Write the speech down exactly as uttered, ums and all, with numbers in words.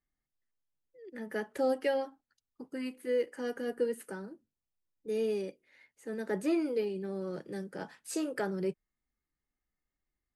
なんか東京国立科学博物館で、そうなんか人類のなんか進化の歴